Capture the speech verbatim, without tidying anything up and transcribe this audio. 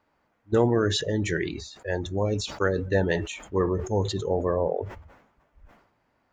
Numerous injuries and widespread damage were reported overall.